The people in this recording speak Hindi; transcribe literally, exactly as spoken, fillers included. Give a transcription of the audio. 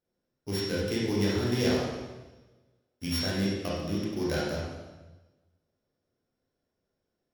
उस लड़के को यहां ले आओ। ईसा ने अबदूत को डांटा।